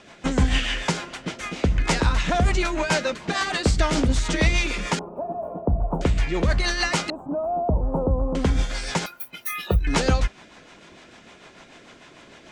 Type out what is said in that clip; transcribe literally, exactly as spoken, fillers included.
Yeah, I heard you were the baddest on the street. You're working like there's no rules. Little